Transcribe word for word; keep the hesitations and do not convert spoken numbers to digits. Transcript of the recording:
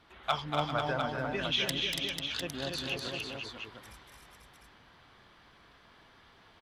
Armand, ah, madame, madame, madame, madame, très bien, très bien, très bien.